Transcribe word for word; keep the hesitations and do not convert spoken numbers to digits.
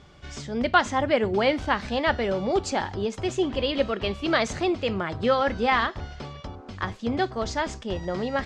Son de pasar vergüenza ajena, pero mucha. Y este es increíble porque encima es gente mayor ya, haciendo cosas que no me imagino.